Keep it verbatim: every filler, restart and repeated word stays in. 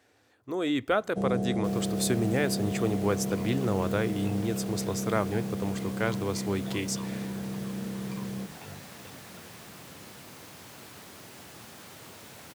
Ну и пятая парадигма, то, что все меняется, ничего не бывает стабильного, да, и нет смысла сравнивать, потому что у каждого свой кейс.